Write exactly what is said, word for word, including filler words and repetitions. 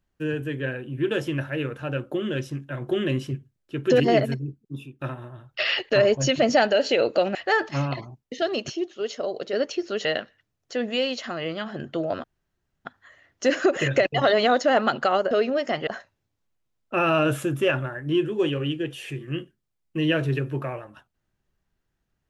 是这个娱乐性的，还有它的功能性呃功能性，就不仅仅只是兴趣啊啊对，基本上都是有功能。那你说你踢足球，我觉得踢足球就约一场人要很多嘛，就感觉好像要求还蛮高的，因为感觉啊、呃、是这样啊，你如果有一个群，那要求就不高了嘛。